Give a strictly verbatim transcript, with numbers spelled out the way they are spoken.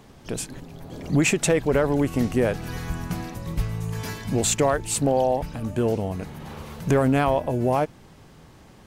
We should take whatever we can get. We'll start small and build on it. There are now a wide